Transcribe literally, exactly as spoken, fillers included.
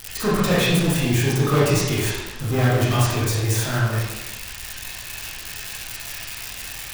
Physical protection for the future is the greatest gift of the average muscular to his family.